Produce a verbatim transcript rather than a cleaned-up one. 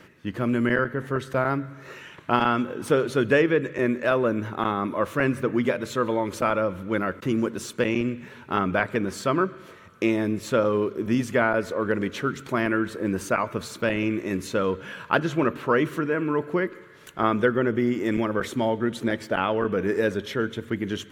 You come to America first time? Um, so, so David and Ellen um, are friends that we got to serve alongside of when our team went to Spain um, back in the summer. And so these guys are going to be church planters in the south of Spain. And so I just want to pray for them real quick. Um, they're going to be in one of our small groups next hour. But as a church, if we can just